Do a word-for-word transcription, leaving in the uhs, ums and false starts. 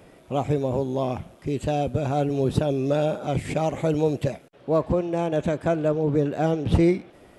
رحمه الله كتابها المسمى الشرح الممتع. وكنا نتكلم بالأمس